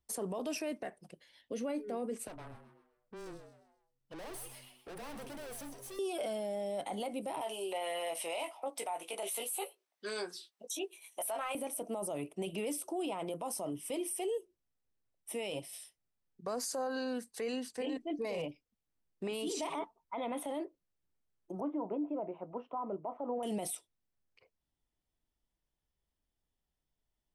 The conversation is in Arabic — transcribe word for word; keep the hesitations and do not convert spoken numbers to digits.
بصل بودرة، شويه بابريكا، وشويه مم. توابل سبعه. مم. خلاص. وبعد كده يا ستي آه، قلبي بقى الفراخ، حطي بعد كده الفلفل. مم. ماشي. بس انا عايزه الفت نظرك، نجرسكو يعني بصل فلفل فراخ. بصل فلفل فلفل فراخ. فراخ. في ماشي. بقى انا مثلا جوزي وبنتي ما بيحبوش طعم البصل وملمسه.